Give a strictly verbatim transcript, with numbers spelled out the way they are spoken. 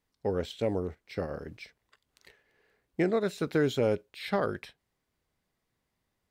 or a summer charge. You'll notice that there's a chart